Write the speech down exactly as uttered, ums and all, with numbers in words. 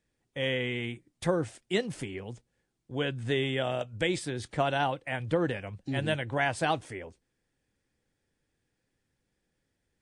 a turf infield with the uh, bases cut out and dirt in them, mm-hmm. and then a grass outfield.